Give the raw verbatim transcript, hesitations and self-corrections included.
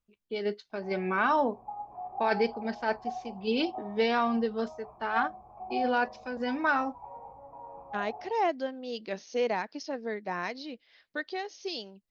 queira te fazer mal, pode começar a te seguir, ver aonde você tá e ir lá te fazer mal. Ai, credo, amiga, será que isso é verdade? Porque assim.